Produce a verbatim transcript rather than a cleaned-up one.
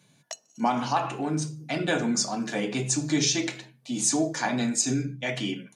Man hat uns Änderungsanträge zugeschickt, die so keinen Sinn ergeben.